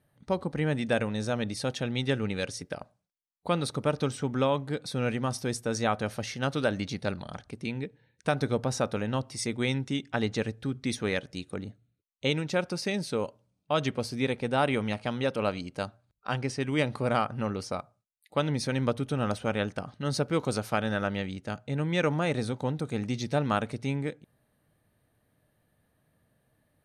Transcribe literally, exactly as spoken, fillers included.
poco prima di dare un esame di social media all'università. Quando ho scoperto il suo blog sono rimasto estasiato e affascinato dal digital marketing, tanto che ho passato le notti seguenti a leggere tutti i suoi articoli. E in un certo senso, oggi posso dire che Dario mi ha cambiato la vita, anche se lui ancora non lo sa. Quando mi sono imbattuto nella sua realtà, non sapevo cosa fare nella mia vita e non mi ero mai reso conto che il digital marketing